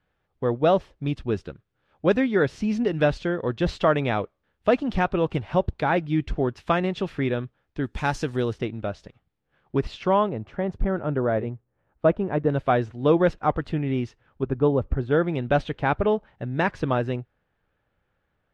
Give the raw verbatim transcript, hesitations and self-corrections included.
where wealth meets wisdom. Whether you're a seasoned investor or just starting out, Viking Capital can help guide you towards financial freedom through passive real estate investing. With strong and transparent underwriting, Viking identifies low-risk opportunities with the goal of preserving investor capital and maximizing